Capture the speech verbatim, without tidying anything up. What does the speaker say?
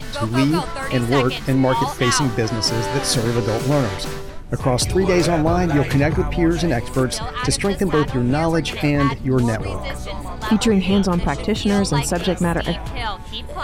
to lead and work in market-facing businesses that serve adult learners. Across three days online, you'll connect with peers and experts to strengthen both your knowledge and your network. Featuring hands-on practitioners and subject matter experts.